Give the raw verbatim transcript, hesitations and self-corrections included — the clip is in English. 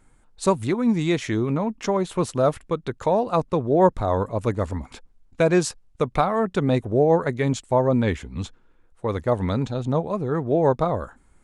So viewing the issue, no choice was left but to call out the war power of the government. That is, the power to make war against foreign nations, for the government has no other war power.